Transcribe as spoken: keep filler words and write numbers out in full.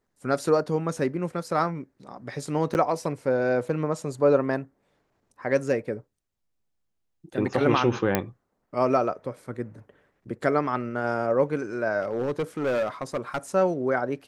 في نفس الوقت هم سايبينه في نفس العالم، بحيث ان هو طلع اصلا في فيلم مثلا سبايدر مان، حاجات زي كده. كان تنصحني بيتكلم عن، اشوفه يعني؟ اه لا لا تحفة جدا. بيتكلم عن آه، راجل آه، وهو طفل، آه، حصل حادثة ووقع عليه